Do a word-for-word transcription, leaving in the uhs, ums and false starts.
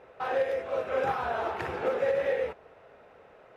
controlada.